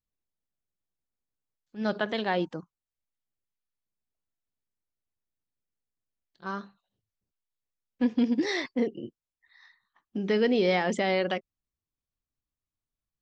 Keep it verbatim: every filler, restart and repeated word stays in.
No tan delgadito. Ah. No tengo ni idea, o sea, de verdad.